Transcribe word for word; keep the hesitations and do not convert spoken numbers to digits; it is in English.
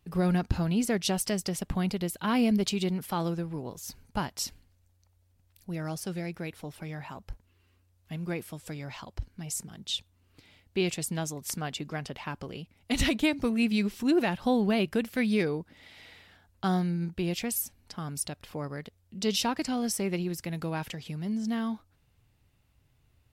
Grown-up ponies are just as disappointed as I am that you didn't follow the rules, but we are also very grateful for your help. I'm grateful for your help, my Smudge. Beatrice nuzzled Smudge, who grunted happily. And I can't believe you flew that whole way. Good for you. Um, Beatrice, Tom stepped forward. Did Shakatala say that he was going to go after humans now?